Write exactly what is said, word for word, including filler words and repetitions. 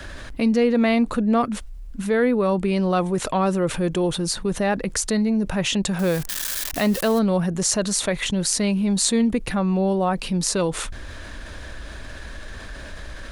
Indeed, a man could not very well be in love with either of her daughters without extending the passion to her, and Eleanor had the satisfaction of seeing him soon become more like himself.